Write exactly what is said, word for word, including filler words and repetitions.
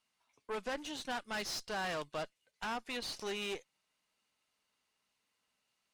revenge is not my style, but obviously